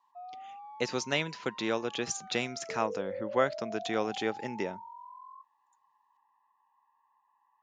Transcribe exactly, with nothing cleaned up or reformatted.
It was named for geologist James Calder, who worked on the geology of India.